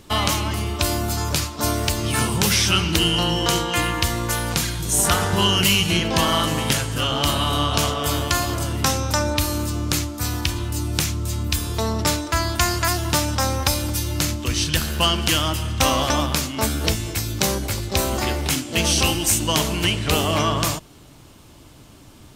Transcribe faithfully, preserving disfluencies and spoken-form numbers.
Już mój zapomnij pamiętaj. Той шлях пам'ятай, який ти йшов у славний край.